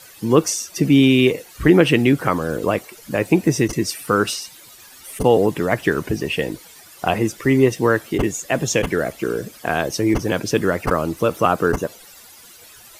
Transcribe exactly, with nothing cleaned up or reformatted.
looks to be pretty much a newcomer. Like, I think this is his first full director position. Uh, his previous work is episode director. Uh, so he was an episode director on Flip Flappers,